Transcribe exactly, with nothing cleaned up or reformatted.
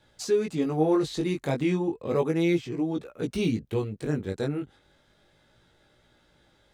سۭتۍ یِنہٕ وول سری کدیورو گنیش روٗد أتی دۄن ترٛٮ۪ن رٮ۪تن